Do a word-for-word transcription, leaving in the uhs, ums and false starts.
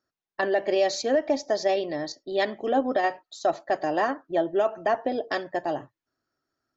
En la creació d'aquestes eines hi han col·laborat Softcatalà i el Blog d'Apple en català.